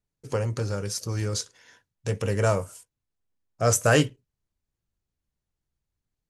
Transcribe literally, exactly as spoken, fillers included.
para empezar estudios de pregrado. Hasta ahí.